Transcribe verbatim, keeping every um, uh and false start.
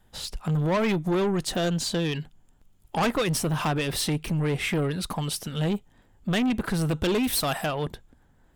and the worry will return soon. I got into the habit of seeking reassurance constantly, mainly because of the beliefs I held.